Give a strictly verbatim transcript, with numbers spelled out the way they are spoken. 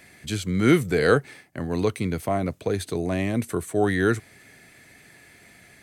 Just moved there, and we're looking to find a place to land for four years.